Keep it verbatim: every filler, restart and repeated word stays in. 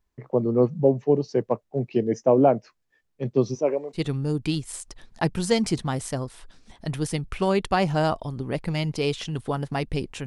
que cuando uno va a un foro sepa con quién está hablando. Entonces hágame... modiste. I presented myself and was employed by her on the recommendation of one of my patrons.